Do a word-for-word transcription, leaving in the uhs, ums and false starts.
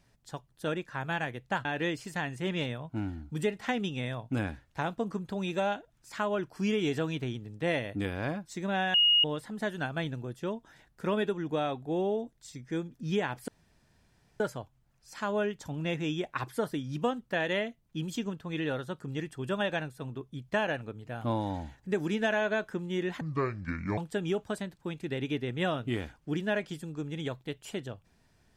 적절히 감안하겠다를 시사한 셈이에요. 음. 문제는 타이밍이에요. 네. 다음번 금통위가 사월 구일에 예정이 돼 있는데 네. 지금 한 뭐 삼, 사 주 남아 있는 거죠. 그럼에도 불구하고 지금 이에 앞서서 사월 정례회의에 앞서서 이번 달에 임시금통위를 열어서 금리를 조정할 가능성도 있다라는 겁니다. 어. 근데 우리나라가 금리를 한 단계 영 점 이오 퍼센트포인트 내리게 되면 예. 우리나라 기준금리는 역대 최저.